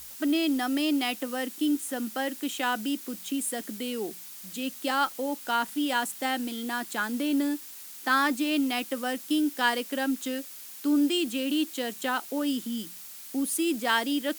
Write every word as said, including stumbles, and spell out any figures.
अपने नमें नेटवर्किंग संपर्क शा बी पुच्छी सकदे ओ जे क्या ओह् काफी आस्तै मिलना चांह्दे न, तां जे नेटवर्किंग कार्यक्रम च तुं'दी जेह्ड़ी चर्चा होई ही उसी जारी रक्खो।